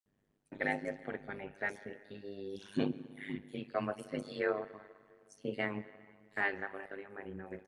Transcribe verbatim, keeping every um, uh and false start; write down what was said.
Gracias por conectarse y, y como dice Gio, sigan al Laboratorio Marino